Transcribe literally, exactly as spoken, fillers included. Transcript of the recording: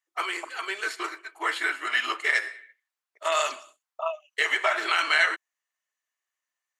I mean, I mean, let's look at the question. Let's really look at it. Um, everybody's not married.